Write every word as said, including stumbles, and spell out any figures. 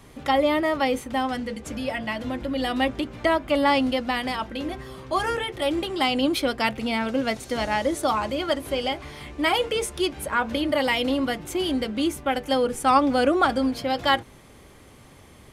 கல்யாண வயசு தான் வந்துடுச்சுடி அண்ட் அது மட்டும் இல்லாமல் டிக்டாக் எல்லாம் இங்கே பேனு அப்படின்னு ஒரு ஒரு ட்ரெண்டிங் லைனையும் சிவகார்த்திகேயன் அவர்கள் வச்சுட்டு வராரு. ஸோ அதே வரிசையில் நைன்டிஸ் கிட்ஸ் அப்படின்ற லைனையும் வச்சு இந்த பீஸ் படத்தில் ஒரு சாங் வரும். அதுவும் சிவகார்த்தி